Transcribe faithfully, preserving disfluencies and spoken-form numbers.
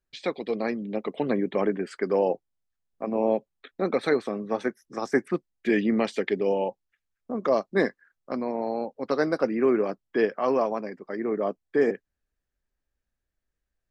したことないんで、なんかこんなん言うとあれですけど、あの、なんかさよさん挫折、挫折って言いましたけど、なんかね、あの、お互いの中でいろいろあって、合う合わないとかいろいろあって、